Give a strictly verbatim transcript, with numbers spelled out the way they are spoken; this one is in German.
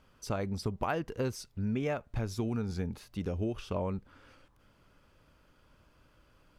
zeigen, sobald es mehr Personen sind, die da hochschauen,